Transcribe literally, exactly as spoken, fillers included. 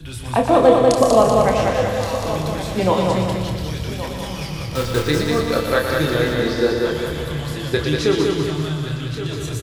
I felt like I put a lot of pressure, you know. Uh, the thing is, uh, practically, is that the teacher would